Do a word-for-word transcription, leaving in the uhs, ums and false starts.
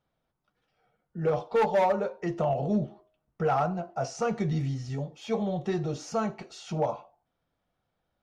Leur corolle est en roue, plane, à cinq divisions, surmontée de cinq soies.